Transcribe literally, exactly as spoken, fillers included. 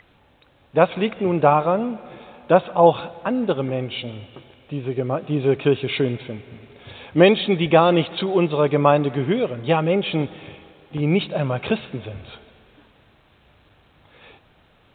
Das liegt nun daran, dass auch andere Menschen diese, Geme- diese Kirche schön finden. Menschen, die gar nicht zu unserer Gemeinde gehören. Ja, Menschen, die nicht einmal Christen sind.